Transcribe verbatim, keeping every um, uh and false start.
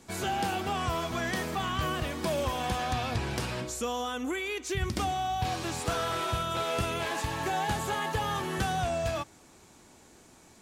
someone we're fighting for. So I'm reaching for the stars, 'cause I don't know